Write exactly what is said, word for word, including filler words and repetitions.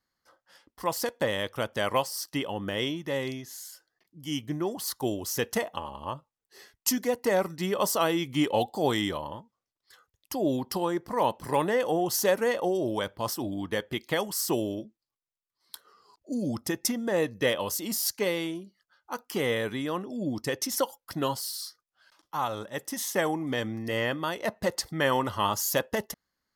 Prosepe krateros Diomedes, gignosko setea, tugeter dios aigi okoia, tu toi proproneo sereo epos ude piceuso, ute timedeos iske, acerion ute tisoknos, al etiseun memnemai epet meon ha sepet